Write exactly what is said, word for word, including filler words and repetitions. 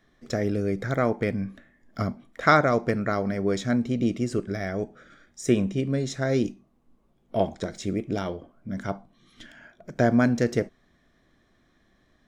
ใจเลยถ้าเราเป็นถ้าเราเป็นเราในเวอร์ชั่นที่ดีที่สุดแล้วสิ่งที่ไม่ใช่ออกจากชีวิตเรานะครับแต่มันจะเจ็บ